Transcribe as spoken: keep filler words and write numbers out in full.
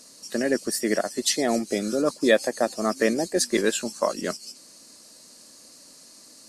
ottenere questi grafici è un pendolo a cui è attaccata una penna che scrive su un foglio.